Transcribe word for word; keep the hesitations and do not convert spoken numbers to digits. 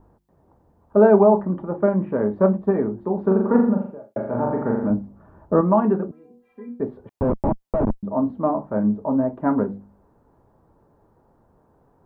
Hello, welcome to the phone show seventy-two. It's also the Christmas show, so happy Christmas. A reminder that we shoot this show on smartphones on their cameras.